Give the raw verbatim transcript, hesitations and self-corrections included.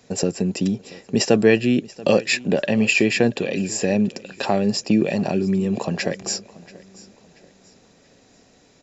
uncertainty Mister Bradley urged the administration to exempt current steel and aluminium contracts